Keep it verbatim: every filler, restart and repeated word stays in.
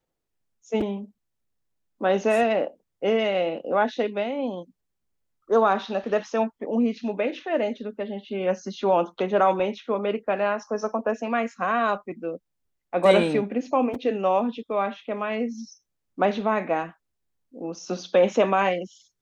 sim. Mas é, é, eu achei bem. Eu acho, né, que deve ser um, um ritmo bem diferente do que a gente assistiu ontem, porque geralmente filme americano as coisas acontecem mais rápido. Agora, filme, Sim. principalmente nórdico, eu acho que é mais, mais devagar. O suspense é mais.